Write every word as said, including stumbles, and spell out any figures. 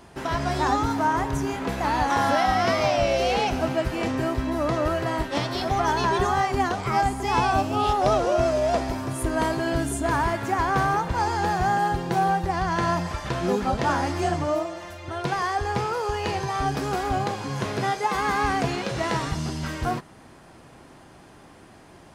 Tanpa cinta, begitu pula apa yang padamu selalu saja menggoda. Ku memanggilmu melalui lagu nada indah.